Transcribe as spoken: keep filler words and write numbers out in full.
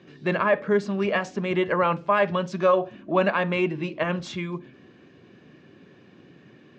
than I personally estimated around five months ago when I made the M two